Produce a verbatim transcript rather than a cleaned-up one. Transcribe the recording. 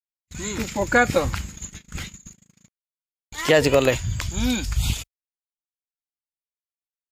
तू पका तो क्या कले